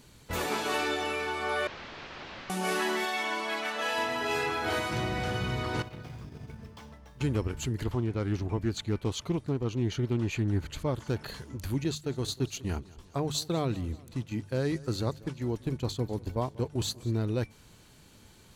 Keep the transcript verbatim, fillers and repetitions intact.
Dzień dobry, przy mikrofonie Dariusz Buchowiecki. Oto skrót najważniejszych doniesień w czwartek, dwudziestego stycznia. W Australii T G A zatwierdziło tymczasowo dwa doustne leki.